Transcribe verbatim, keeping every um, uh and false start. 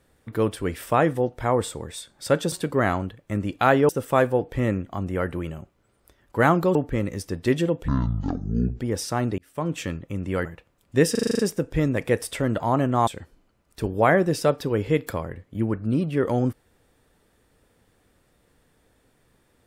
Go to a five volt power source, such as to ground, and the I O is the five volt pin on the Arduino. Ground go pin is the digital pin that will be assigned a function in the Arduino. This is the pin that gets turned on and off. To wire this up to a H I D card, you would need your own